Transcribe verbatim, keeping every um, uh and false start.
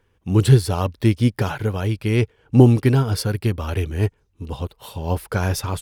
مجھے ضابطے کی کارروائی کے ممکنہ اثر کے بارے میں بہت خوف کا احساس